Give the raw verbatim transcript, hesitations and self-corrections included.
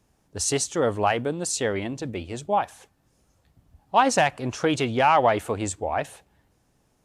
the sister of Laban the Syrian, to be his wife. Isaac entreated Yahweh for his wife,